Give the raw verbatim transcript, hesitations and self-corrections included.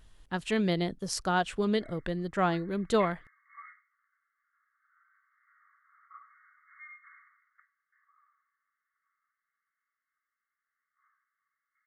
After a minute, the Scotch woman opened the drawing room door.